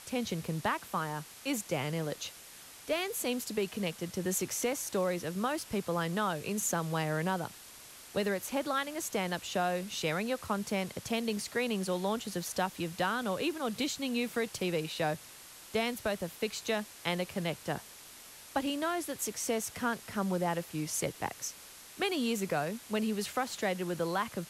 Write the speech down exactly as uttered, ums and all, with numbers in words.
tension can backfire, is Dan Ilic. Dan seems to be connected to the success stories of most people I know in some way or another. Whether it's headlining a stand-up show, sharing your content, attending screenings or launches of stuff you've done, or even auditioning you for a T V show, Dan's both a fixture and a connector. But he knows that success can't come without a few setbacks. Many years ago, when he was frustrated with the lack of